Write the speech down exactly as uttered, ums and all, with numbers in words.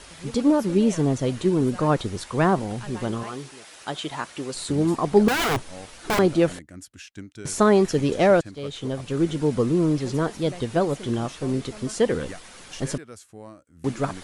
You did not reason as I do in regard to this gravel, he went on. I should have to assume a balloon. My dear friend, the science of the aerostation of dirigible balloons is not yet developed enough for me to consider it. And so would drop